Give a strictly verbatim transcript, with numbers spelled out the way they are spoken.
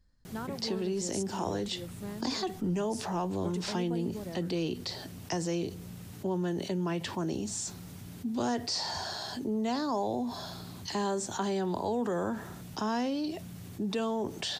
activities in college. I had no problem finding a date as a woman in my twenties. But now, as I am older, I don't